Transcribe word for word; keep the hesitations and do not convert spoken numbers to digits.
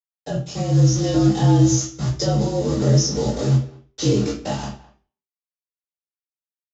A cam is known as double reversible or jig back.